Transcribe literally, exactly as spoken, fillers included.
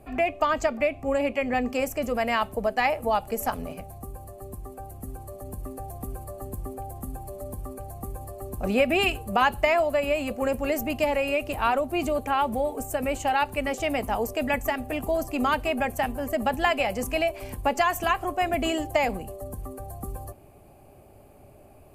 Update पांच update Pune hit and run case के जो मैंने आपको बताए वो आपके सामने है। और ये भी बात तय हो गई है, ये पुणे पुलिस भी कह रही है कि आरोपी जो था वो उस समय शराब के नशे में था। उसके ब्लड सैंपल को उसकी मां के ब्लड सैंपल से बदला गया, जिसके लिए पचास लाख रुपए में डील तय हुई।